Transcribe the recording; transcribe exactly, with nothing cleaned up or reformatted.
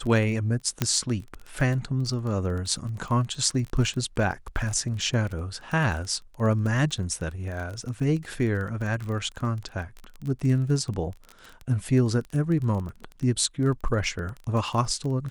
Sway amidst the sleep, phantoms of others, unconsciously pushes back passing shadows, has, or imagines that he has, a vague fear of adverse contact with the invisible, and feels at every moment the obscure pressure of a hostile